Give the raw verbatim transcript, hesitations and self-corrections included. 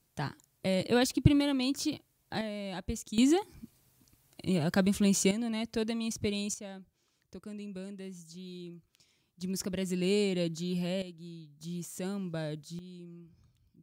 Tá. É, eu acho que, primeiramente, é, a pesquisa é, acaba influenciando, né? Toda a minha experiência tocando em bandas de, de música brasileira, de reggae, de samba, de